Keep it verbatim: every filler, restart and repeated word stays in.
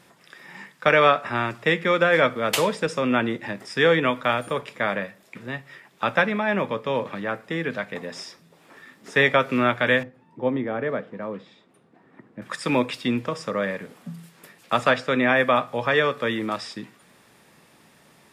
彼は帝京大学がどうしてそんなに強いのかと聞かれ、ね、当たり前のことをやっているだけです。生活の中でゴミがあれば拾うし、靴もきちんと揃える。朝人に会えばおはようと言いますし、